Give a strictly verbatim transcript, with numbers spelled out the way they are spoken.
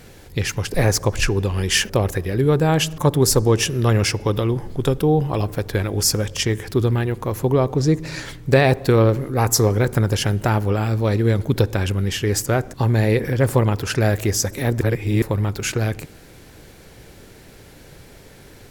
és most ehhez kapcsolódóan is tart egy előadást. Kató Szabolcs nagyon sokoldalú kutató, alapvetően Ószövetség tudományokkal foglalkozik, de ettől látszólag rettenetesen távol állva egy olyan kutatásban is részt vett, amely református lelkészek, erdélyi református lelkészek